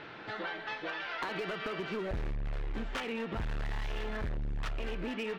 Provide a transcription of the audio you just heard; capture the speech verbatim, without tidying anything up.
I give a fuck what you heard. You say to you, but I ain't heard. Any beat you